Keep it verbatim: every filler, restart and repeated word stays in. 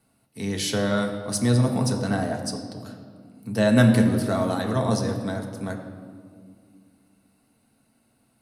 És azt mi azon a koncerten eljátszottuk. De nem került rá a live-ra azért, mert, mert